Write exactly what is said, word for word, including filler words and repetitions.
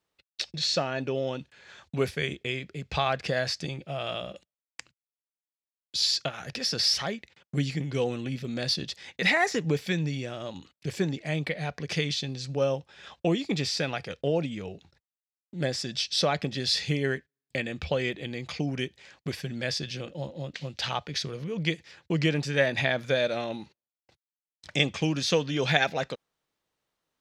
signed on with a a, a podcasting, uh, uh, I guess a site where you can go and leave a message. It has it within the um within the Anchor application as well, or you can just send like an audio message, so I can just hear it and then play it and include it with the message on on, on topics. Sort of. We'll get we'll get into that and have that um included, so that you'll have like a